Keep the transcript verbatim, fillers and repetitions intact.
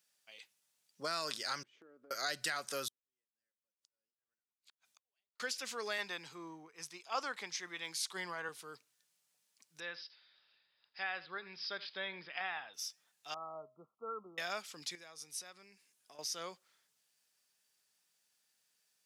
Well, yeah, I'm sure that I doubt those. Christopher Landon, who is the other contributing screenwriter for this, has written such things as uh, Disturbia from two thousand seven, also.